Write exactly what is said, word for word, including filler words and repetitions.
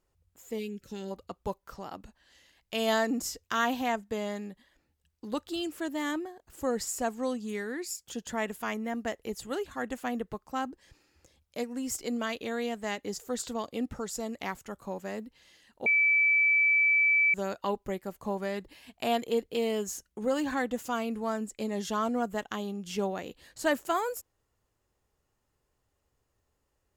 thing called a book club. And I have been looking for them for several years to try to find them, but it's really hard to find a book club, at least in my area, that is, first of all, in person after COVID, or the outbreak of COVID, and it is really hard to find ones in a genre that I enjoy. So I found